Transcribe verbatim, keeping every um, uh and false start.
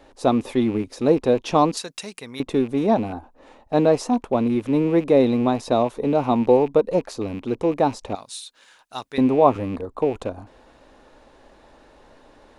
Some three weeks later, chance had taken me to Vienna, and I sat one evening regaling myself in a humble but excellent little Gasthaus, up in the Waringer Quarter.